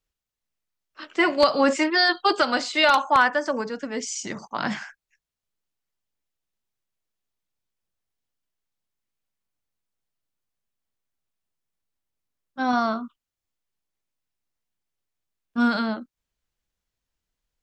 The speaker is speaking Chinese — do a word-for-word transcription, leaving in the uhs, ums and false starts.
对，我我其实不怎么需要画，但是我就特别喜欢。嗯嗯嗯